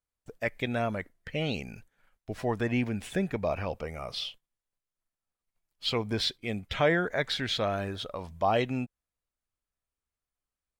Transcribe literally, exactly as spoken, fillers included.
economic pain before they'd even think about helping us. So this entire exercise of Biden